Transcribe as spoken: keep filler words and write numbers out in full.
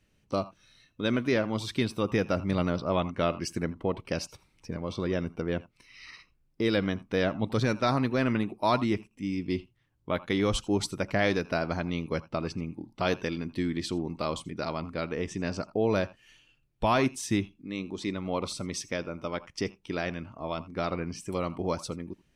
Mutta, mutta en mä tiedä, mun olisi kiinnostavaa tietää, että millainen olisi avantgardistinen podcast. Siinä voisi olla jännittäviä elementtejä, mutta tosiaan tämä on niin kuin enemmän niin kuin adjektiivi, vaikka joskus tätä käytetään vähän niin kuin, että olisi niin kuin taiteellinen tyylisuuntaus, mitä avantgarde ei sinänsä ole, paitsi niin kuin siinä muodossa, missä käytetään vaikka tsekkiläinen avantgarde, niin sitten voidaan puhua, että se on niin kuin